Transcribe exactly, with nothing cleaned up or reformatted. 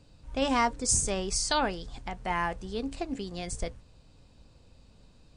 They have to say sorry about the inconvenience that